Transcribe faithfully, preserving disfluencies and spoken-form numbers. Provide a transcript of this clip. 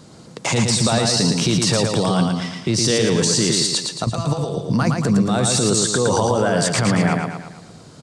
Headspace and Kids Helpline is there to assist. Above all, make the most of the school holidays coming up.